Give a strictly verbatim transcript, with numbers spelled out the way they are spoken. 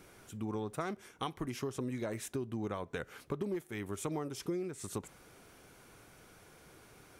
to do it all the time. I'm pretty sure some of you guys still do it out there. But do me a favor, somewhere on the screen, that's a subscribe.